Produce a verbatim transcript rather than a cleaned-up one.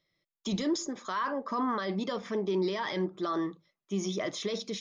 Die dümmsten Fragen kommen mal wieder von den Lehrämtlern, die sich als schlechte